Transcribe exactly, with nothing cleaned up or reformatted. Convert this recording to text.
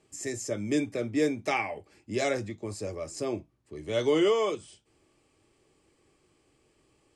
licenciamento ambiental e áreas de conservação foi vergonhoso.